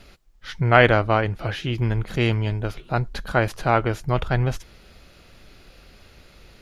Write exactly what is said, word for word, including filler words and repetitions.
Schneider war in verschiedenen Gremien des Landkreistages Nordrhein-Westfalen.